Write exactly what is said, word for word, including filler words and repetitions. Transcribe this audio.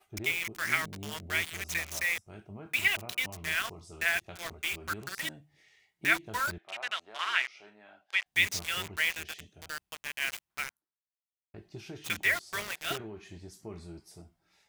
клетку и не будет размножаться. Поэтому этот препарат можно использовать и как противовирусный, и как препарат для улучшения микрофлоры кишечника. Кишечник в первую очередь используется